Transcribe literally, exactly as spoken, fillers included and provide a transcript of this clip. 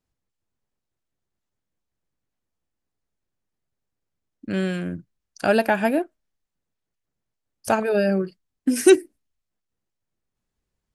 امم اقول لك على حاجه. صاحبي وياهولي.